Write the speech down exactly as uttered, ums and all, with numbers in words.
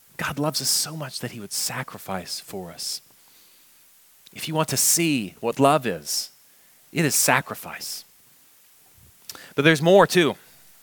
God loves us so much that he would sacrifice for us. If you want to see what love is, it is sacrifice. But there's more too.